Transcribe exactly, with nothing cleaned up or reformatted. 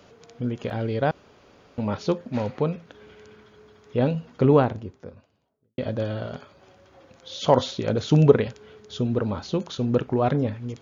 memiliki aliran yang masuk maupun yang keluar gitu. Jadi ada source ya, ada sumber ya, sumber masuk, sumber keluarnya gitu.